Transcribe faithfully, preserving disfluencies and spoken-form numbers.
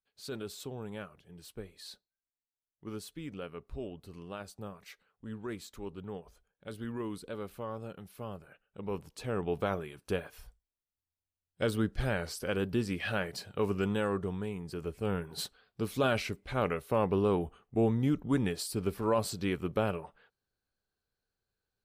sent us soaring out into space. With a speed lever pulled to the last notch, we raced toward the north as we rose ever farther and farther above the terrible valley of death. As we passed at a dizzy height over the narrow domains of the Therns, the flash of powder far below bore mute witness to the ferocity of the battle.